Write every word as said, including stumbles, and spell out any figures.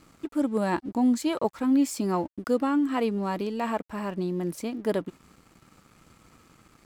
बे फोरबोआ गंसे अख्रांनि सिङाव गोबां हारिमुआरि लाहार फाहारनि मोनसे गोरोबलायनाय।